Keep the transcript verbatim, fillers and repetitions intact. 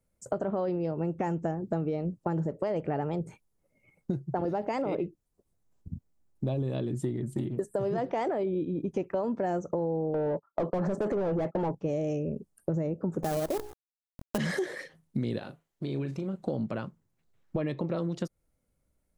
Es otro hobby mío, me encanta también, cuando se puede, claramente. Está muy bacano. Y Dale, dale, sigue, sigue. está muy bacano. ¿Y, y, y qué compras? O, o cosas de tecnología como que, no sé, computadores. Mira, mi última compra, bueno, he comprado muchas